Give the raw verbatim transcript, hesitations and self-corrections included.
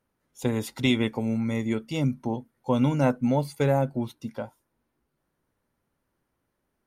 Se describe como un medio tiempo con una atmósfera acústica.